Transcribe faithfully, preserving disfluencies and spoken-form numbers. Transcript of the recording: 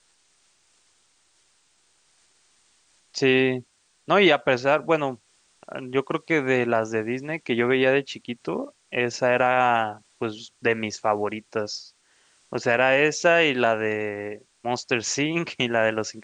Sí, no, y a pesar, bueno, yo creo que de las de Disney que yo veía de chiquito, esa era pues de mis favoritas. O sea, era esa y la de Monster inc y la de los